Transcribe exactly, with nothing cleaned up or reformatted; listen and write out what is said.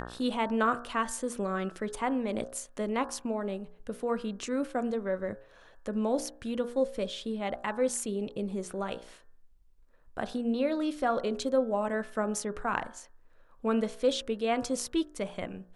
He had not cast his line for ten minutes the next morning before he drew from the river the most beautiful fish he had ever seen in his life. But he nearly fell into the water from surprise when the fish began to speak to him